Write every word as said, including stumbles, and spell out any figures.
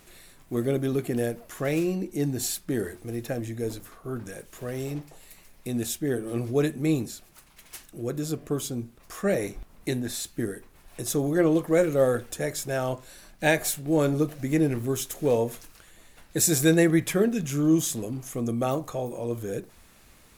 We're going to be looking at praying in the Spirit. Many times you guys have heard that, praying in the Spirit, and what it means. What does a person pray in the Spirit? And so we're going to look right at our text now, Acts one, look beginning in verse twelve. It says, Then they returned to Jerusalem from the mount called Olivet,